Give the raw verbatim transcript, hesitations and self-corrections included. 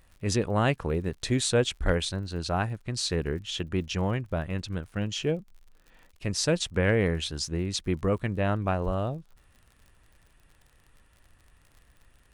Is it likely that two such persons as I have considered should be joined by intimate friendship? Can such barriers as these be broken down by love?